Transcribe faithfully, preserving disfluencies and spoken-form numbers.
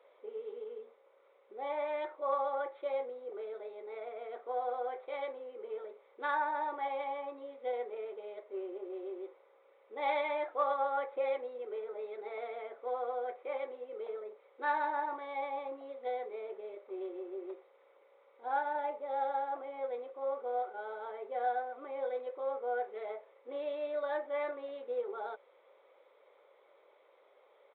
Не хоче мій милий, не хоче мій милий на мені женитись. Не хоче мій милий, не хоче мій милий на мені женитись. А я миленького, а я миленького женила, женила.